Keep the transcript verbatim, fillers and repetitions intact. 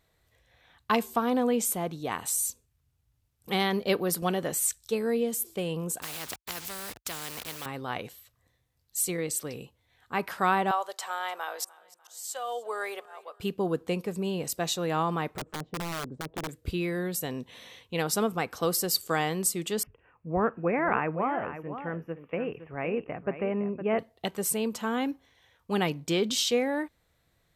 I finally said yes. And it was one of the scariest things I have ever done in my life. Seriously, I cried all the time. I was so worried about what people would think of me, especially all my professional executive peers and, you know, some of my closest friends who just weren't where I was in terms of faith, right? But then yet at the same time, when I did share,